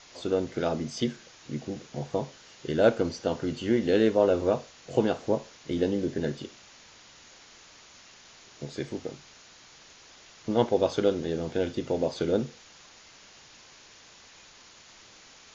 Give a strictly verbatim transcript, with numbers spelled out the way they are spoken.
se donne que l'arbitre siffle, du coup, enfin. Et là, comme c'était un peu litigieux, il est allé voir la V A R, première fois, et il annule le pénalty. Donc c'est fou, quand même. Non, pour Barcelone, mais il y avait un pénalty pour Barcelone.